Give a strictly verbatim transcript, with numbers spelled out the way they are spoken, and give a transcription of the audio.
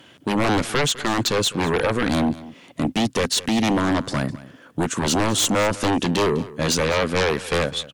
We won the first contest we were ever in and beat that speedy monoplane, which was no small thing to do, as they are very fast.